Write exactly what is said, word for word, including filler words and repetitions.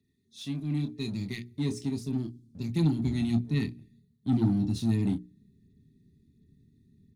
シンクによってだけ、イエス・キリストのだけのおかげによって、今の私であり、